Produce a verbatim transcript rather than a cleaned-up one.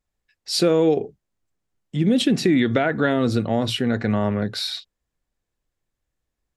So you mentioned too, your background is in Austrian economics.